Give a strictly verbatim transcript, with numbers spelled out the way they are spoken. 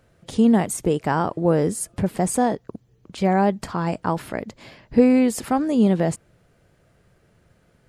Keynote speaker was Professor Gerard Tai Alfred, who's from the University